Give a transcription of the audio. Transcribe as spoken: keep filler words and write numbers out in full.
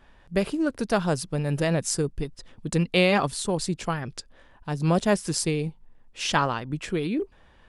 Becky looked at her husband and then at Sir Pitt with an air of saucy triumph, as much as to say, "Shall I betray you?"